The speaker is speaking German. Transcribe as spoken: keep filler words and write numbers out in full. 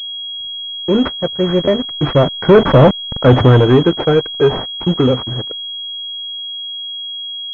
Und, Herr Präsident, ich war kürzer, als meine Redezeit es zugelassen hätte.